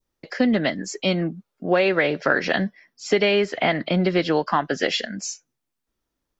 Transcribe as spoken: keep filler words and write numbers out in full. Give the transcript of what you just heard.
Kundemans in Waray version, Siddhis and individual compositions.